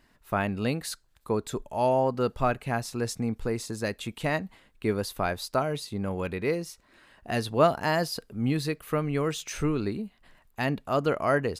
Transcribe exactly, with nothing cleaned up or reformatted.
Find links, go to all the podcast listening places that you can. Give us five stars, you know what it is, as well as music from yours truly and other artists.